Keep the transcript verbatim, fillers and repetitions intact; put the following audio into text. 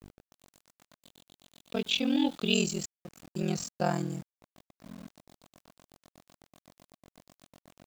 почему кризис в афганистане